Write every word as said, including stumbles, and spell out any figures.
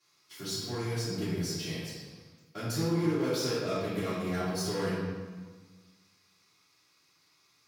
for supporting us and giving us a chance. Until we get a website up and get on the Apple Store and